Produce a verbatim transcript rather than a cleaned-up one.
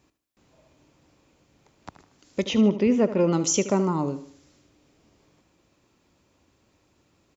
почему ты закрыл нам все каналы